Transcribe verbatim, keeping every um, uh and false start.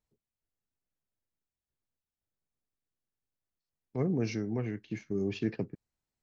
Ouais, moi je, moi je kiffe euh, aussi les crêpes.